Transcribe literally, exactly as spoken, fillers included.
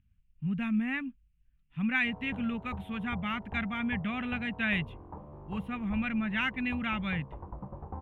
मुदा मैम, हमरा एतेक लोकक सोझा बात करबामे डर लगैत अछि। ओ सब हमर मजाक नहि उड़ाबथि।